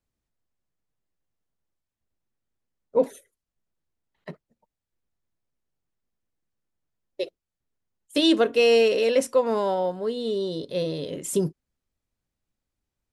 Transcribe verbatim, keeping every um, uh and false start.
Uf, sí, sí, porque él es como muy eh, simpático.